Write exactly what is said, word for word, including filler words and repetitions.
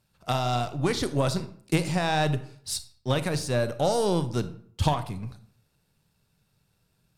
Uh, wish it wasn't. It had, like I said, all of the talking